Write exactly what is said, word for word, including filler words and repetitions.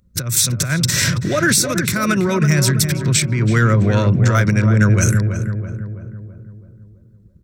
stuff sometimes. What are some of the common road hazards people should be aware of while driving in winter weather?